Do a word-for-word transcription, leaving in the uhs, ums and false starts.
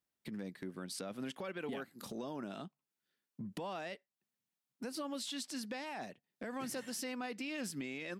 in Vancouver and stuff. And there's quite a bit of yeah. work in Kelowna, but that's almost just as bad. Everyone's had the same idea as me. And